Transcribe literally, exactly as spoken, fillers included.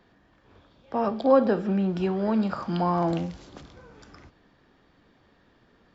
погода в мегионе хмао